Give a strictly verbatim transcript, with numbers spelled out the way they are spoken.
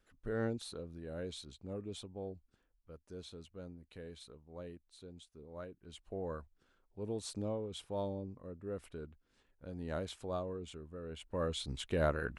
appearance of the ice is noticeable, but this has been the case of late since the light is poor. Little snow has fallen or drifted, and the ice flowers are very sparse and scattered.